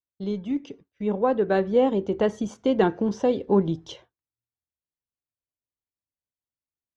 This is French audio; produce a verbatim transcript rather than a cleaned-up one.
Les ducs puis rois de Bavière étaient assistés d'un conseil aulique.